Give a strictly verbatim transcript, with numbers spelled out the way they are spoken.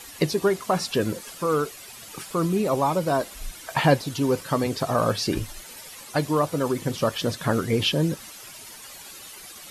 It's a great question. For for me, a lot of that had to do with coming to R R C. I grew up in a Reconstructionist congregation.